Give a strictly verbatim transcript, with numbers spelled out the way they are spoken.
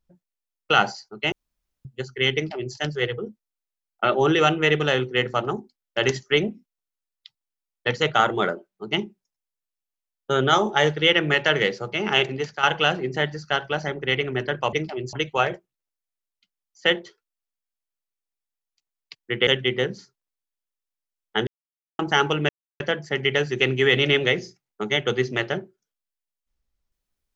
class. Okay, just creating some instance variable. Uh, only one variable I will create for now, that is string, let's say car model. Okay, so now I will create a method, guys. Okay, I in this car class, inside this car class, I am creating a method copying some public void set detail details, and some sample method set details. You can give any name, guys. Okay, to this method.